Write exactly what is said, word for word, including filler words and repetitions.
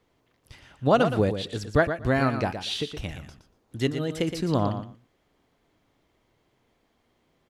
One of which is Brett Brown got shit canned. Didn't really take too long.